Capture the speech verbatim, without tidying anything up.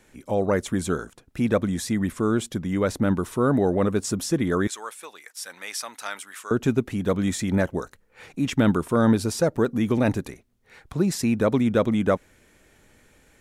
All rights reserved. P W C refers to the U S member firm or one of its subsidiaries or affiliates and may sometimes refer to the P W C network. Each member firm is a separate legal entity. Please see w w w